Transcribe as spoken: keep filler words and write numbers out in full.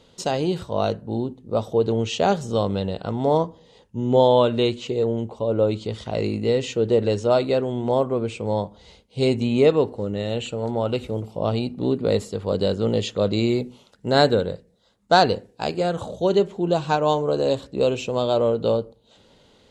صحیح خواهد بود و خود اون شخص ضامنه، اما مالک اون کالایی که خریده شده. لذا اگر اون مال رو به شما هدیه بکنه شما مالک اون خواهید بود و استفاده از اون اشکالی نداره. بله اگر خود پول حرام را در اختیار شما قرار داد